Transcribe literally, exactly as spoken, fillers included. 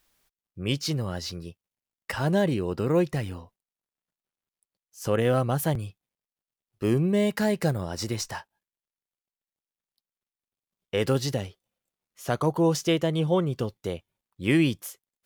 未知の味にかなり驚いたよう。それはまさに文明開化の味でした。江戸時代、鎖国をしていた日本にとって唯一